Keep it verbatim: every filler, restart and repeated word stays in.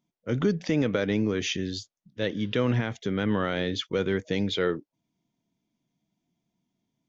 A good thing about English is that you don't have to memorize whether things are